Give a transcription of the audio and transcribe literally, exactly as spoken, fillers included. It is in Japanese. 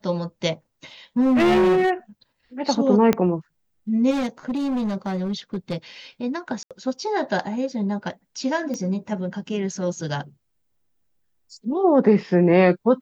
と思って。うんえうん。え見たことそないかも。う。ねえ、クリーミーな感じで美味しくて。え、なんかそ、そっちだと、あれですよね、なんか違うんですよね、多分かけるソースが。そうですね。こっ